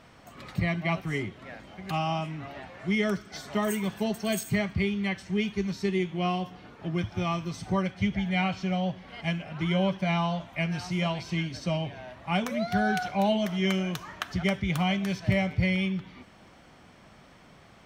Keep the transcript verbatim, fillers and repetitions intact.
Cam Guthrie. Um, we are starting a full-fledged campaign next week in the city of Guelph with uh, the support of Q P National and the O F L and the C L C. So I would encourage all of you to get behind this campaign.